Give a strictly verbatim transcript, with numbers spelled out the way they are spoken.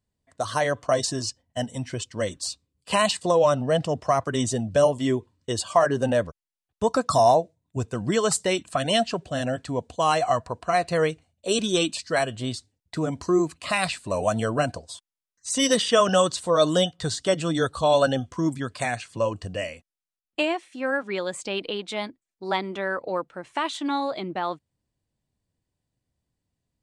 the higher prices and interest rates. Cash flow on rental properties in Bellevue is harder than ever. Book a call with the Real Estate Financial Planner to apply our proprietary eighty-eight strategies to improve cash flow on your rentals. See the show notes for a link to schedule your call and improve your cash flow today. If you're a real estate agent, lender, or professional in Bellevue,